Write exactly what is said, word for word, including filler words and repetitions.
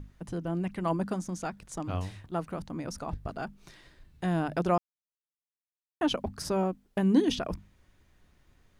tiden. Necronomicon som sagt, som ja. Lovecraft var med och skapade. Uh, jag drar kanske också en ny shout